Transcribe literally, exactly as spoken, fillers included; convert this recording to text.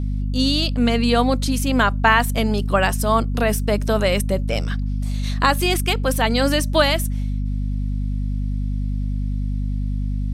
y me dio muchísima paz en mi corazón respecto de este tema. Así es que, pues años después,